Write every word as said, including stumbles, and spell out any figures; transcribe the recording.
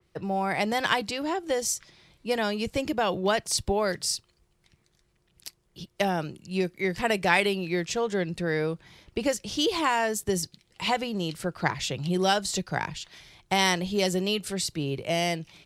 more. And then I do have this, you know, you think about what sports um, you're, you're kind of guiding your children through, because he has this heavy need for crashing. He loves to crash, and he has a need for speed, and